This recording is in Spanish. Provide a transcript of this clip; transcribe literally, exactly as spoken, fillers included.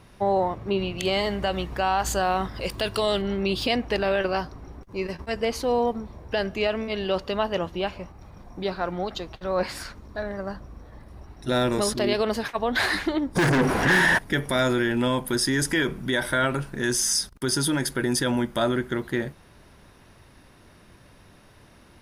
como mi vivienda, mi casa, estar con mi gente, la verdad. Y después de eso, plantearme los temas de los viajes. Viajar mucho, quiero eso, la verdad. Claro, me gustaría sí. conocer Japón. Qué padre, no, pues sí, es que viajar es, pues es una experiencia muy padre, creo que